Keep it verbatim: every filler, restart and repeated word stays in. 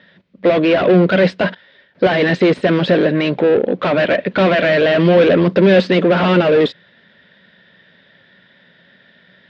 blogia Unkarista. Lähinnä siis semmoiselle niin kuin kavere, kavereille ja muille, mutta myös niin kuin vähän analyysi.